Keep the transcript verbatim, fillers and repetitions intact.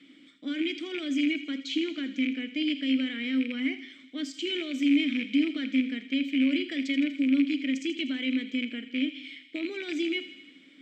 Ornithology में पक्षियों का अध्ययन करते हैं, ये कई बार आया हुआ है। ऑस्टियोलॉजी में हड्डियों का अध्ययन करते हैं। फ्लोरिकल्चर में फूलों की कृषि के बारे में अध्ययन करते हैं। पोमोलॉजी में